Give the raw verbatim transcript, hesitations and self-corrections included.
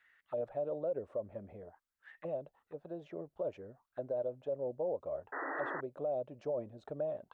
I have had a letter from him here, and if it is your pleasure, and that of General Beauregard, I shall be glad to join his command.